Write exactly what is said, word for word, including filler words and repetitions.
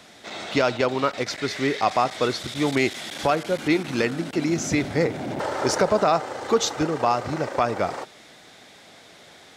क्या यमुना एक्सप्रेसवे आपात परिस्थितियों में फाइटर प्लेन की लैंडिंग के लिए सेफ है? इसका पता कुछ दिनों बाद ही लग पाएगा।